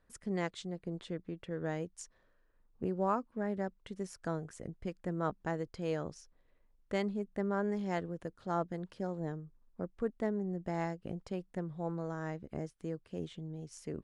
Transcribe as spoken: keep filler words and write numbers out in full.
connection of contributor writes, "We walk right up to the skunks and pick them up by the tails, then hit them on the head with a club and kill them, or put them in the bag and take them home alive as the occasion may suit."